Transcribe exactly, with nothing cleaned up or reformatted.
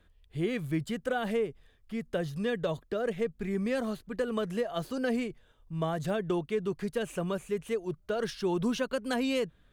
हे विचित्र आहे की तज्ज्ञ डॉक्टर हे प्रीमियर हॉस्पिटलमधले असूनही माझ्या डोकेदुखीच्या समस्येचे उत्तर शोधू शकत नाहीयेत!